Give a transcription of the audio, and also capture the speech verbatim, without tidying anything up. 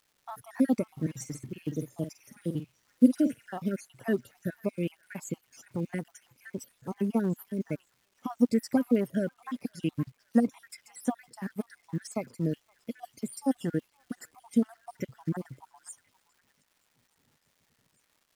Her deafness is viewed as her screen. We talk about how she coped with her very aggressive sexual attitude by a young family. How the discovery of her Brca gene led her to decide to have a mastectomy, elective surgery, which brought her a medical menopause.